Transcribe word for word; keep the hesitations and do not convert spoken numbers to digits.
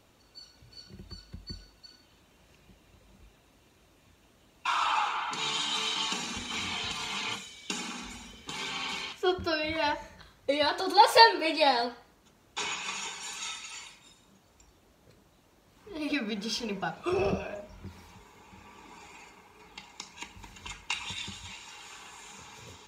Co to je? Já tohle jsem viděl. Jak je vyděšený pak.